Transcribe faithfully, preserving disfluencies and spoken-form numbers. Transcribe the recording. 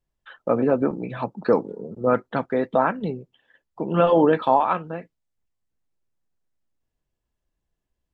Và bây giờ ví dụ mình học kiểu luật, học kế toán thì cũng lâu đấy, khó ăn đấy.